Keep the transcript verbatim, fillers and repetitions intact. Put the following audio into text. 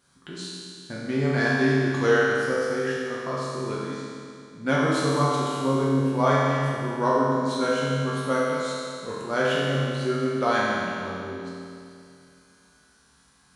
and be a mandate declaring the cessation of hostilities, never so much as floating the fly leaf of a rubber concession prospectus or flashing a Brazilian diamond on the news.